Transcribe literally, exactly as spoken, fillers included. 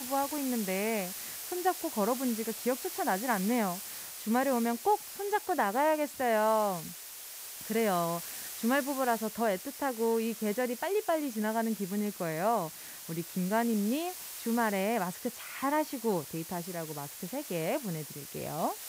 하고 있는데 손잡고 걸어본 지가 기억조차 나질 않네요. 주말에 오면 꼭 손잡고 나가야겠어요. 그래요. 주말 부부라서 더 애틋하고 이 계절이 빨리빨리 지나가는 기분일 거예요. 우리 김관임님 주말에 마스크 잘 하시고 데이트하시라고 마스크 세 개 보내드릴게요.